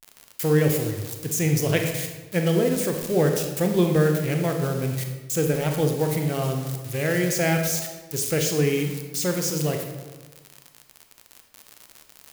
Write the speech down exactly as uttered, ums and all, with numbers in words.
For real, for real, it seems like. And the latest report from Bloomberg and Mark Gurman says that Apple is working on various apps, especially services like